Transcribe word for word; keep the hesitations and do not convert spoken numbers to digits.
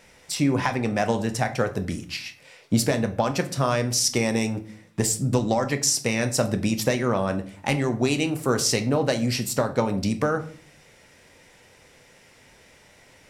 to having a metal detector at the beach. You spend a bunch of time scanning this, the large expanse of the beach that you're on, and you're waiting for a signal that you should start going deeper.